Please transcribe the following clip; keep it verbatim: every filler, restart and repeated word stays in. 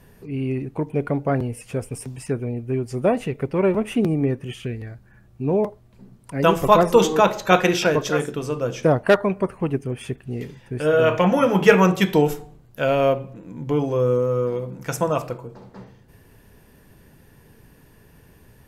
И крупные компании сейчас на собеседовании дают задачи, которые вообще не имеют решения. Но там факт тоже, как, как решает показ... человек эту задачу. Да, как он подходит вообще к ней. Э, да. По-моему, Герман Титов э, был э, космонавт такой.